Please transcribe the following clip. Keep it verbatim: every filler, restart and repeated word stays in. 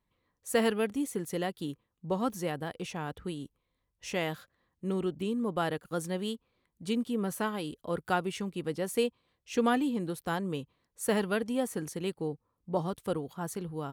سہروردی سلسلہ کی بہت زیادہ اشاعت ہوئی شیخ نورالدین مبارک غزنوی جن کی مساعی اور کاوشوں کی وجہ سے شمالی ہندوستان میں سہروردیہ سلسلے کو بہت فروغ حاصل ہوا ۔